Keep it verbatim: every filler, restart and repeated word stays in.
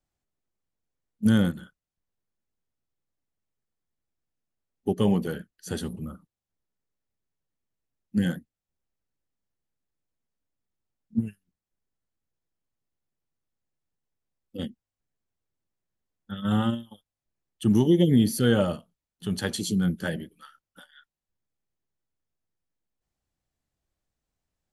네, 네. 오빠 모델 사셨구나. 네. 음, 네. 아, 좀 무구경이 있어야 좀 잘 치시는 타입이구나.